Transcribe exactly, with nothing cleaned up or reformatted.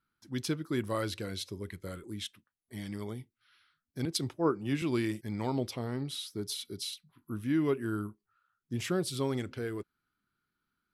We typically advise guys to look at that at least annually. And it's important. Usually in normal times, that's it's review what your, the insurance is only going to pay what